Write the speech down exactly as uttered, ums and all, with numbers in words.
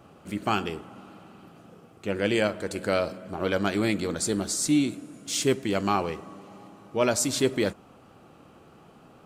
vipande. Ukiangalia katika maulamai wengi wanasema si shape ya mawe wala si shape ya